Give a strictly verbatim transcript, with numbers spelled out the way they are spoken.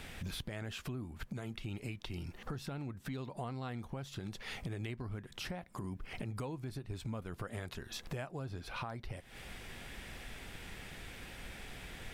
The Spanish flu, nineteen eighteen. Her son would field online questions in a neighborhood chat group and go visit his mother for answers. That was as high-tech.